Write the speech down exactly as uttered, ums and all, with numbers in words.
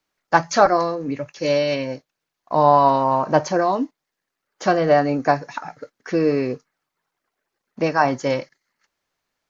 나처럼 이렇게, 어, 나처럼 전에 나는, 그러니까 그, 내가 이제